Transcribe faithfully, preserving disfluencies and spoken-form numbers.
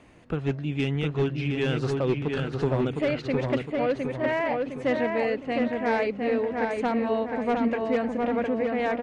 Sprawiedliwie, niegodziwie zostały potraktowane. Chcę jeszcze mieszkać w Polsce, chcę, żeby ten kraj był tak samo poważnie traktujący prawa człowieka jak